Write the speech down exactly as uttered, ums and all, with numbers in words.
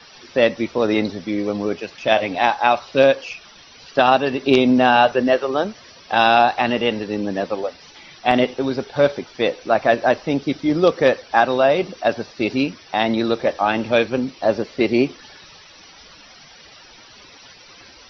said before the interview when we were just chatting, our, our search started in uh, the Netherlands uh, and it ended in the Netherlands. And it, it was a perfect fit. Like, I, I think if you look at Adelaide as a city and you look at Eindhoven as a city,